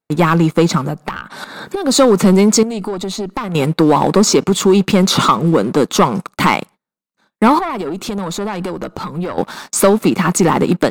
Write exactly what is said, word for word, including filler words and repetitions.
压力非常的大。那个时候我曾经经历过就是半年多啊，我都写不出一篇长文的状态。然后后来有一天呢，我收到一个我的朋友 Sophie 她寄来的一本